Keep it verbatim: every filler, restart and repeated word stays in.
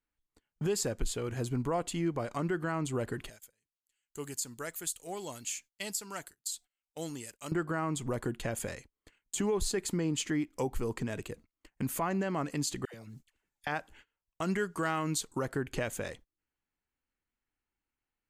This episode has been brought to you by Underground's Record Cafe. Go get some breakfast or lunch and some records, only at Underground's Record Cafe, two oh six Main Street, Oakville, Connecticut, and find them on Instagram at Underground's Record Cafe.